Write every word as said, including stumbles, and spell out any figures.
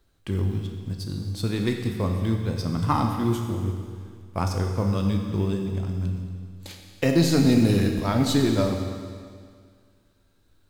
dør ud med tiden. Så det er vigtigt for en flyveplads, at man har en flyveskole, bare så der kan komme noget nyt blod ind i gang imellem. Er det sådan en øh, branche, eller